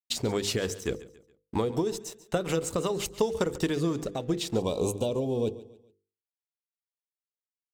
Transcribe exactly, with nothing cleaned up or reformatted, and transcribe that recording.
личного счастья. Мой гость также рассказал, что характеризует обычного здорового